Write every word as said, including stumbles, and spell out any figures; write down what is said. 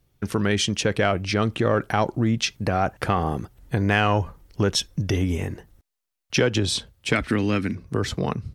information, check out junkyard outreach dot com. And now let's dig in. Judges chapter eleven, verse one.